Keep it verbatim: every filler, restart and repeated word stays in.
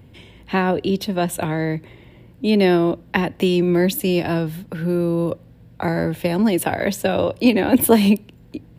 how each of us are, you know, at the mercy of who our families are. So, you know, it's like